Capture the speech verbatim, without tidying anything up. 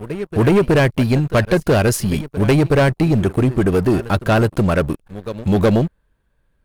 உடைய பிராட்டியின் பட்டத்து அரசியை உடைய பிராட்டி என்று குறிப்பிடுவது அக்காலத்து மரபு. முகமும்